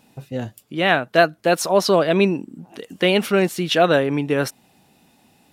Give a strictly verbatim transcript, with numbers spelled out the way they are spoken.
Yeah. Yeah, that that's also. I mean, they influence each other. I mean, there's